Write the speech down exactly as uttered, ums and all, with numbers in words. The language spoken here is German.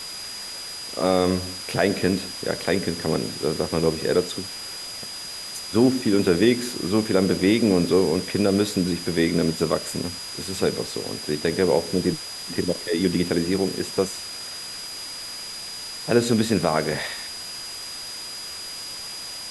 Ähm, Kleinkind, ja, Kleinkind kann man, da sagt man, glaube ich, eher dazu. So viel unterwegs, so viel am Bewegen und so. Und Kinder müssen sich bewegen, damit sie wachsen. Ne? Das ist einfach so. Und ich denke aber auch mit dem Thema K I und Digitalisierung ist das alles so ein bisschen vage.